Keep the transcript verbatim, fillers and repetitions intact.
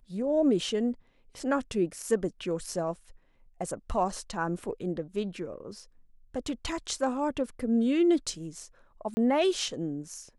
Your mission is not to exhibit yourself as a pastime for individuals, but to touch the heart of communities, of nations.